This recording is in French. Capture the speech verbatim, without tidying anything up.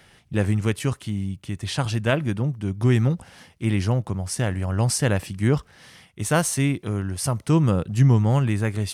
Il avait une voiture qui, qui était chargée d'algues, donc de goémons, et les gens ont commencé à lui en lancer à la figure. Et ça, c'est euh, le symptôme du moment. Les agressions